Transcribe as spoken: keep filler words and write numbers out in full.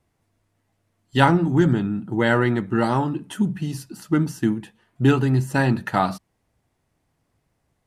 Young women wearing a brown two piece swimsuit building a sand castle.